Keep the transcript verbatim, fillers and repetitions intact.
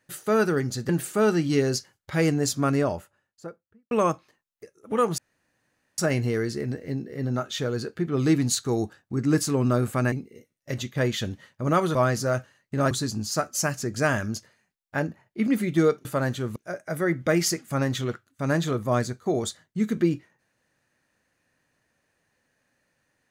further into in further years paying this money off. So people are, what I'm saying here is in, in, in a nutshell is that people are leaving school with little or no financial education. And when I was an advisor, you know, I was in sat, sat exams, and even if you do a financial, a, a very basic financial financial advisor course, you could be